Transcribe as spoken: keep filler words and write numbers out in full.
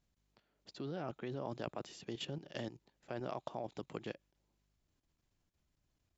Students are graded on their participation and final outcome of the project.